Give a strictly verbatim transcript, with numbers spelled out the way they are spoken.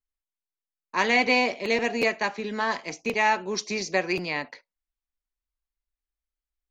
Hala ere, eleberria eta filma ez dira guztiz berdinak.